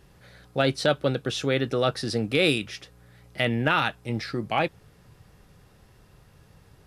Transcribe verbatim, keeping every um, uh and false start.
lights up when the Persuaded Deluxe is engaged and not in true bypass.